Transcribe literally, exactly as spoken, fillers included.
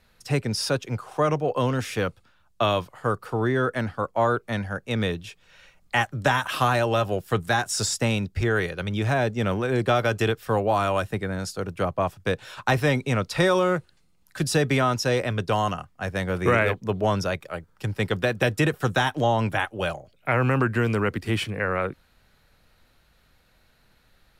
taken such incredible ownership of her career and her art and her image at that high a level for that sustained period. I mean, you had, you know, Lady Gaga did it for a while, I think, and then it started to drop off a bit. I think, you know, Taylor could say Beyonce and Madonna, I think, are the right. the, the ones I, I can think of that, that did it for that long, that well. I remember during the Reputation era,